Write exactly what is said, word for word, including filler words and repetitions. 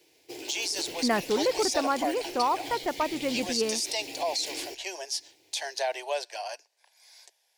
நான் சொல்லி கொடுத்த மாதிரியே சாஃப்ட்டா chapati செஞ்சிட்டியே. Turns out he was God.